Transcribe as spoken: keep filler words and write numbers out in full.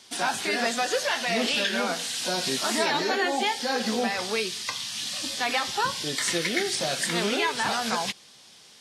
Excuse, ben, je vais juste la verrer, là. Tu regardes pas l'assiette? Ben oui. Tu la regardes pas? T'es sérieux, ça? Tu veux? Regarde là. Non, non.